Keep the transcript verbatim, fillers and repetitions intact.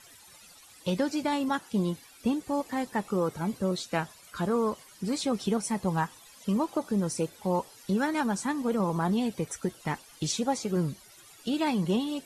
江戸時代末期に天保改革を担当した家老、図書広里が、肥後国の石工、岩永三五郎を招いて作った石橋群。以来現役